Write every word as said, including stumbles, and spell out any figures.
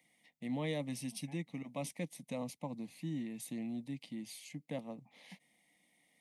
Et moi, il y avait cette idée que le basket, c'était un sport de filles et c'est une idée qui est super,